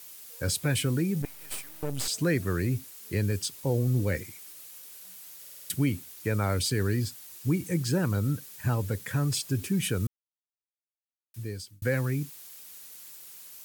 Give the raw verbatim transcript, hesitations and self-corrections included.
especially the issue of slavery in its own way. This week in our series, we examine how the Constitution this very